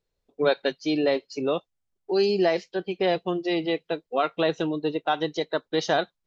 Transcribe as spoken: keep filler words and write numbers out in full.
পুরো একটা চিল লাইফ ছিল। ওই লাইফটা থেকে এখন যে এই যে একটা ওয়ার্ক লাইফের মধ্যে যে কাজের যে একটা প্রেশার,